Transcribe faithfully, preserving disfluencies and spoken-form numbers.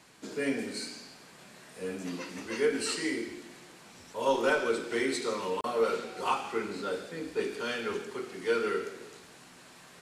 things, and you begin to see all that was based on a lot of doctrines I think they kind of put together